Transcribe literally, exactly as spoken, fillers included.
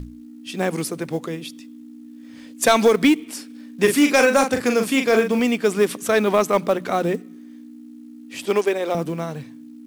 și n-ai vrut să te pocăiești. Ți-am vorbit de fiecare dată când în fiecare duminică îți lăsai nevasta în parcare și tu nu veneai la adunare.